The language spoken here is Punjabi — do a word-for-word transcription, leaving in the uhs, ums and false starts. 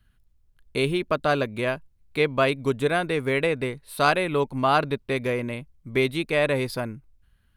ਇਹੀ ਪਤਾ ਲੱਗਿਆ ਕਿ ਬਈ ਗੁੱਜਰਾਂ ਦੇ ਵਿਹੜੇ ਦੇ ਸਾਰੇ ਲੋਕ ਮਾਰ ਦਿੱਤੇ ਗਏ ਨੇ, ਬੇਜੀ ਕਹਿ ਰਹੇ ਸਨ.